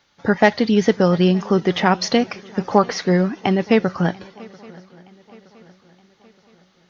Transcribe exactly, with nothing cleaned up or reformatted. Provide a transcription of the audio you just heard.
Perfected usability include the chopstick, the corkscrew, and the paperclip.